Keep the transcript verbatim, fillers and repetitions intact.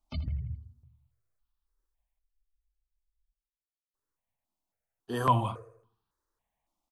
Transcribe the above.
ايه هو؟